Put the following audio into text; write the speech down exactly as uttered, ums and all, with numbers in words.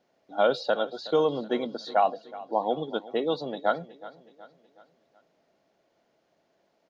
In huis zijn er verschillende dingen beschadigd, waaronder de tegels in de gang.